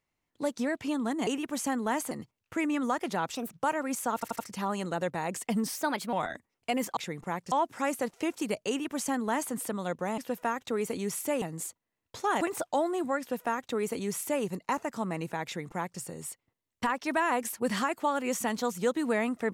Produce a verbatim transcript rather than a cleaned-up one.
Like European linen, eighty percent less, premium luggage options, buttery soft Italian leather bags, and so much more. And is luxury practice, all priced at fifty to eighty percent less than similar brands with factories that use safe. Plus, Quince only works with factories that use safe and ethical manufacturing practices. Pack your bags with high-quality essentials you'll be wearing for